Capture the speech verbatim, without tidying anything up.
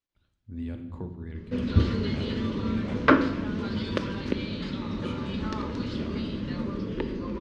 The unincorporated community.